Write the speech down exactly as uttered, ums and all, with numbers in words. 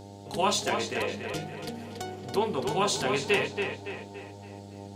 壊してあげてどんどん壊してあげて